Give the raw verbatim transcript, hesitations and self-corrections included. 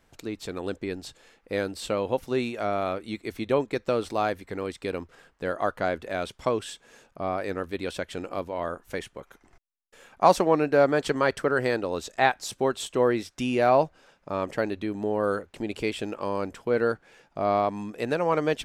athletes and Olympians. And so hopefully, uh, you, if you don't get those live, you can always get them. They're archived as posts uh, in our video section of our Facebook. I also wanted to mention my Twitter handle is at Sports Stories D L. Uh, I'm trying to do more communication on Twitter. Um, and then I want to mention